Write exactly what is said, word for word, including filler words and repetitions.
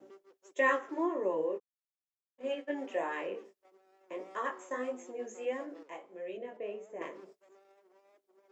Strathmore Road, Haven Drive, and Art Science Museum at Marina Bay Sands.